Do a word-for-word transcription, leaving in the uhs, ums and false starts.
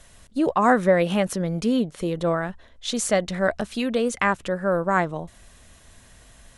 "You are very handsome indeed, Theodora," she said to her a few days after her arrival.